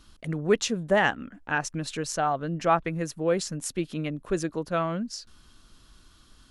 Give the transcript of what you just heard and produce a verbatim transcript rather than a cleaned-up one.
"And which of them?" asked Mistress Salvin, dropping his voice and speaking in quizzical tones.